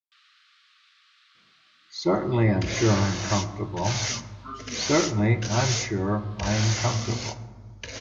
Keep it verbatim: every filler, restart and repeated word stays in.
Certainly I'm sure I'm comfortable. Certainly I'm sure I'm comfortable.